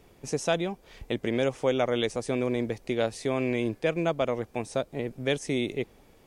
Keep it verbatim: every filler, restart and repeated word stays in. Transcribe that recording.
Necesario. El primero fue la realización de una investigación interna para eh, ver si eh,